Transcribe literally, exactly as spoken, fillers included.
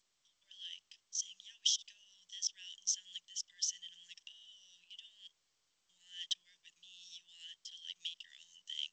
or like saying, yeah, we should go this route and sound like this person, and I'm like, oh, you don't want to work with me, you want to like make your own thing.